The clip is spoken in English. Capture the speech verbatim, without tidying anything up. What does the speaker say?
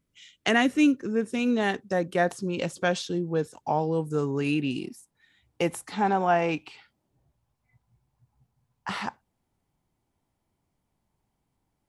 And I think the thing that that gets me, especially with all of the ladies, it's kind of like,